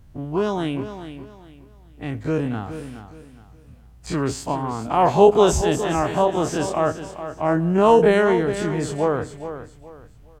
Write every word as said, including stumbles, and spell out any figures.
willing and good enough to respond. Our hopelessness and our helplessness are, are no barrier to His work.